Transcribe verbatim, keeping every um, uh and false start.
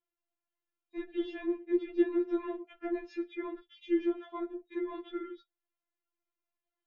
Ces pigeons étudient notamment la planète Saturne, qui est généralement très venteuse.